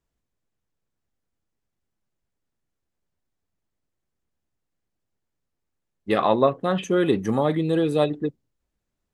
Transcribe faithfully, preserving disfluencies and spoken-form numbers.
Ya Allah'tan şöyle, cuma günleri özellikle